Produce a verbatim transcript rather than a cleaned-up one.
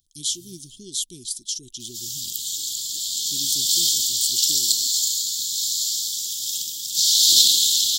I surveyed the whole space that stretches overhead. It is as desert as the shore road.